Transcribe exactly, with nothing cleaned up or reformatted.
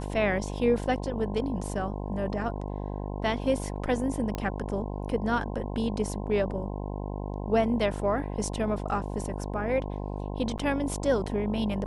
affairs, he reflected within himself, no doubt, that his presence in the capital could not but be disagreeable. When, therefore, his term of office expired, he determined still to remain in the